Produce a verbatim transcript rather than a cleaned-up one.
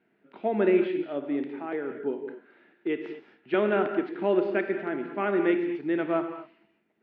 culmination of the entire book. It's Jonah gets called a second time. He finally makes it to Nineveh.